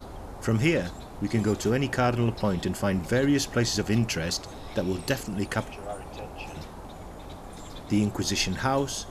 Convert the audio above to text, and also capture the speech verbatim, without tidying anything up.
From here, we can go to any cardinal point and find various places of interest that will definitely capture our attention. The Inquisition House,